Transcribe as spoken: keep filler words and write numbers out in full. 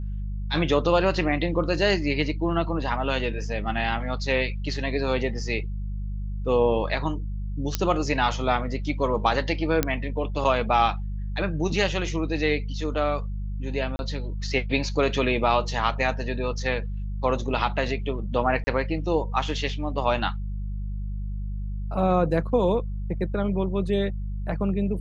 আমি যতবারই হচ্ছে মেনটেন করতে চাই দেখেছি কোনো না কোনো ঝামেলা হয়ে যেতেছে, মানে আমি হচ্ছে কিছু না কিছু হয়ে যেতেছি। তো এখন বুঝতে পারতেছি না আসলে আমি যে কি করব, বাজেটটা কিভাবে মেনটেন করতে হয়। বা আমি বুঝি আসলে শুরুতে যে কিছুটা যদি আমি হচ্ছে সেভিংস করে চলি বা হচ্ছে হাতে হাতে যদি হচ্ছে খরচগুলো হাতটা যে একটু দমায় রাখতে পারি, কিন্তু আসলে শেষ পর্যন্ত হয় না। আহ দেখো, সেক্ষেত্রে আমি বলবো যে এখন কিন্তু